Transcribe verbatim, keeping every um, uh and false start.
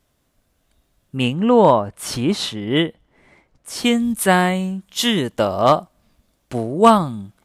名落其实，千灾至得，不忘